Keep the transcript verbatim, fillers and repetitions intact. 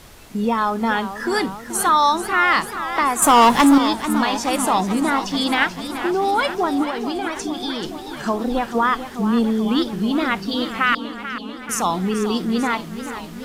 ยาวนานขึ้นสองค่ะแต่สองอันนี้ไม่ใช่สองวินาทีนะน้อยกว่าหน่วยวินาทีอีกเขาเรียกว่ามิลลิวินาทีค่ะสองมิลลิวินาที